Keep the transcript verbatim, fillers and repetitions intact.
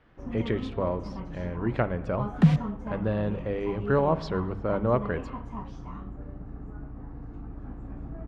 H H twelves, and recon intel, and then a Imperial officer with uh, no upgrades.